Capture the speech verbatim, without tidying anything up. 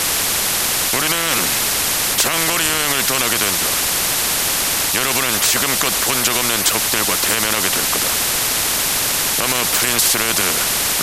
우리는 장거리 여행을 떠나게 된다. 여러분은 지금껏 본 적 없는 적들과 대면하게 될 거다. 아마 프린스 레드,